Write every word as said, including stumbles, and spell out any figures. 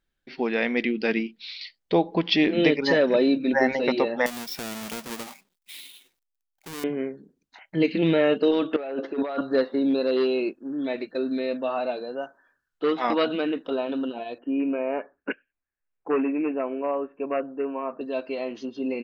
हो जाए मेरी उधर ही। तो कुछ नहीं, देख अच्छा है रहे भाई, बिल्कुल रहने का सही तो है। प्लान ऐसा है मेरा थोड़ा। हम्म हम्म। लेकिन मैं तो ट्वेल्थ के बाद जैसे ही मेरा ये मेडिकल में बाहर आ गया था, तो उसके बाद हाँ मैंने प्लान बनाया कि मैं कॉलेज में जाऊंगा, उसके बाद वहां पे जाके एनसीसी लेनी